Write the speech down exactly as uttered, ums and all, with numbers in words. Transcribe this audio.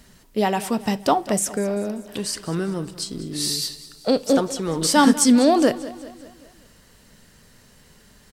et à la fois pas tant parce que... C'est quand même un petit... On, on... C'est un petit monde. C'est un petit monde.